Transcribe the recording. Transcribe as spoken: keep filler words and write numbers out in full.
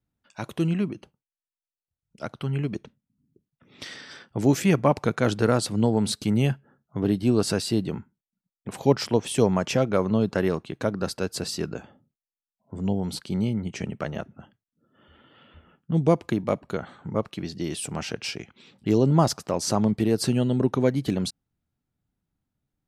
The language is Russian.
А кто не любит? А кто не любит? В Уфе бабка каждый раз в новом скине вредила соседям. В ход шло все, моча, говно и тарелки. Как достать соседа? В новом скине ничего не понятно. Ну, бабка и бабка. Бабки везде есть сумасшедшие. Илон Маск стал самым переоцененным руководителем.